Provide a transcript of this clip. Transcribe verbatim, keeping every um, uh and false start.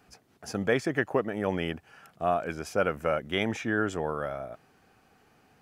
Some basic equipment you'll need uh, is a set of uh, game shears or uh,